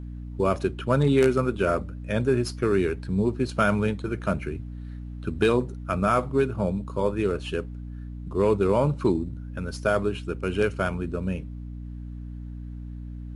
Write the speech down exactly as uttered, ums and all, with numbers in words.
who after twenty years on the job ended his career to move his family into the country to build an off-grid home called the Earthship, grow their own food, and establish the Paget family domain.